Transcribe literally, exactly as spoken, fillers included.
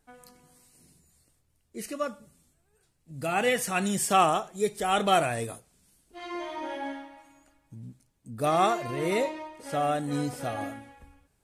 इसके बाद गारे सानी सा, ये चार बार आएगा। गा रे सा नी सा,